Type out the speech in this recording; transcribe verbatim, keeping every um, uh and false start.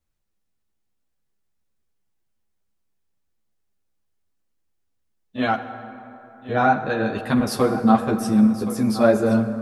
Ja, ja, äh, ich kann das voll gut nachvollziehen, beziehungsweise